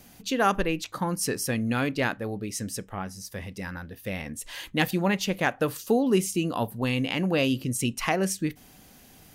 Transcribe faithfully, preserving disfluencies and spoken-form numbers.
Featured up at each concert, so no doubt there will be some surprises for her Down Under fans. Now, if you want to check out the full listing of when and where you can see Taylor Swift